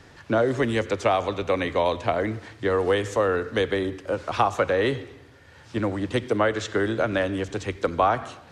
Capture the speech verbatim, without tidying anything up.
Now, when you have to travel to Donegal town, you're away for maybe half a day. You know, you take them out of school and then you have to take them back.